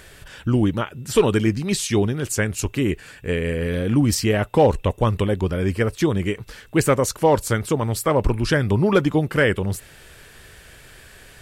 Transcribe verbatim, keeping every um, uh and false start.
lui, ma sono delle dimissioni nel senso che eh, lui si è accorto, a quanto leggo dalle dichiarazioni, che questa task force insomma non stava producendo nulla di concreto, non